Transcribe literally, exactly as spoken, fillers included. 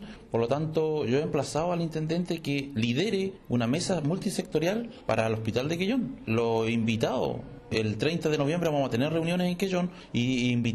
Por lo tanto, yo he emplazado al intendente que lidere una mesa multisectorial para el hospital de Quellón. Lo he invitado. El treinta de noviembre vamos a tener reuniones en Quellón y invitado